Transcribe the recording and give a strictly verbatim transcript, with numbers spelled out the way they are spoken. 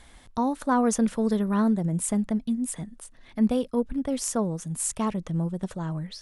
All flowers unfolded around them and sent them incense, and they opened their souls and scattered them over the flowers.